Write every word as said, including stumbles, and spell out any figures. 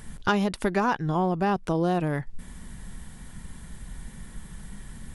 I had forgotten all about the letter.